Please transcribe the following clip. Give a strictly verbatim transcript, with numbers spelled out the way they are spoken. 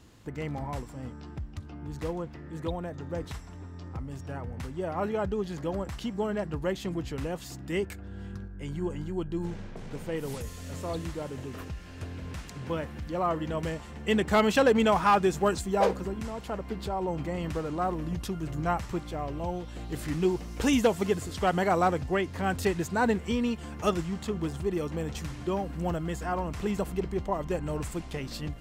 the Game On Hall of Fame. Just go in, just go in that direction. I missed that one, but yeah, all you gotta do is just go in, keep going in that direction with your left stick, and you and you will do the fadeaway. That's all you gotta do. But y'all already know, man. In the comments, y'all let me know how this works for y'all, because you know I try to put y'all on game, brother. A lot of YouTubers do not put y'all on. If you're new, please don't forget to subscribe, man. I got a lot of great content that's not in any other YouTubers videos, man, that you don't want to miss out on. And please don't forget to be a part of that notification